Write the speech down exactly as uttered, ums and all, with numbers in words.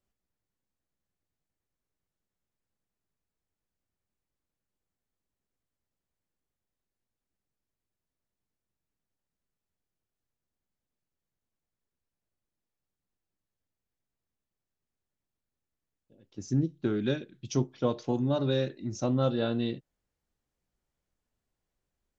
Kesinlikle öyle. Birçok platform var ve insanlar yani